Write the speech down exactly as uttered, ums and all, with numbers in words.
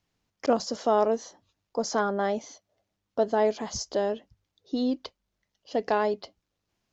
Dros y ffordd, gwasanaeth, byddai'r rhestr, hyd, llygaid.